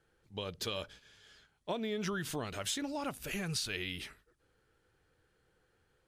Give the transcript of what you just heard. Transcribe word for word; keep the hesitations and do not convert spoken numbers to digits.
But uh, on the injury front, I've seen a lot of fans say